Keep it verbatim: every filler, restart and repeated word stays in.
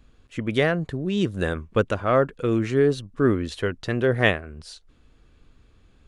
She began to weave them, but the hard osiers bruised her tender hands.